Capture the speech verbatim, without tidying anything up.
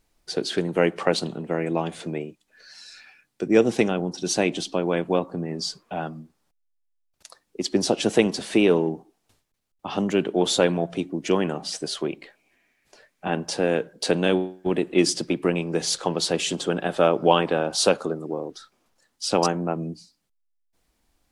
So it's feeling very present and very alive for me. But the other thing I wanted to say, just by way of welcome, is um, it's been such a thing to feel a hundred or so more people join us this week, and to to know what it is to be bringing this conversation to an ever wider circle in the world. So I'm um,